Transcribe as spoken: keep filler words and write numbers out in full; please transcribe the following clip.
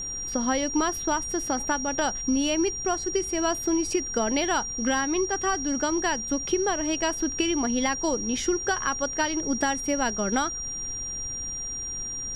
सहयोगमा स्वास्थ्य संस्थाबाट नियमित प्रसूति सेवा सुनिश्चित गर्ने र ग्रामीण तथा दुर्गमका जोखिममा रहेका सुत्केरी महिलाको निशुल्क आपतकालीन उद्धार सेवा गर्न